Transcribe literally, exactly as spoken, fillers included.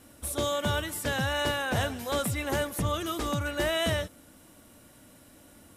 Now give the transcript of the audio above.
Sorar ise hem asil hem soyludur le.